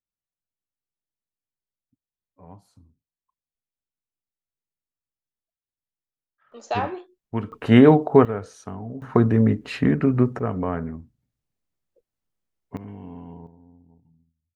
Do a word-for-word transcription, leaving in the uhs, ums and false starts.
Nossa. Não Por, sabe? por que o coração foi demitido do trabalho? Hum,